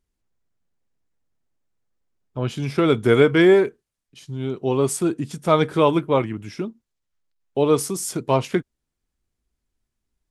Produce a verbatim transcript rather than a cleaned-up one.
Ama şimdi şöyle derebeye, şimdi orası iki tane krallık var gibi düşün. Orası se- başka